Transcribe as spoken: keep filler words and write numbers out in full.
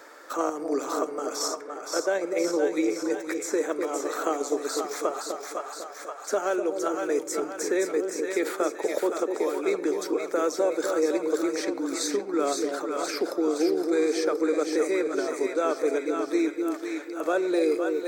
מול החמאס. עדיין אין רואים את קצה המערכה הזו בסופה. צה"ל אומנם צמצם את היקף הכוחות הפועלים ברצועת עזה, וחיילים רבים שגויסו למלחמה שוחררו ושבו לבתיהם לעבודה וללימודים, אבל